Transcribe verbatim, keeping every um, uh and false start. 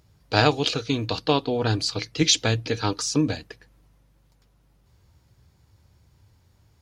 Байгууллагын дотоод уур амьсгал тэгш байдлыг хангасан байдаг.